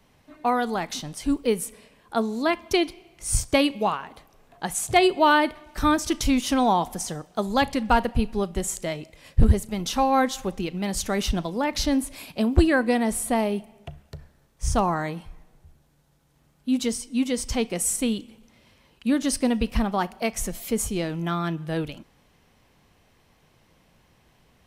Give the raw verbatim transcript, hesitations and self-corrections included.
our elections, who is elected statewide, a statewide constitutional officer elected by the people of this state, who has been charged with the administration of elections, and we are going to say, sorry, you just, you just take a seat. You're just going to be kind of like ex officio non-voting.